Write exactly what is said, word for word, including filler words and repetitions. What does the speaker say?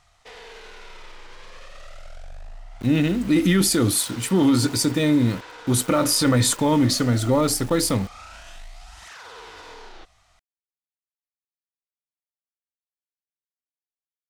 Uhum. E, e os seus? Tipo, os- você tem os pratos que você mais come, que você mais gosta? Quais são?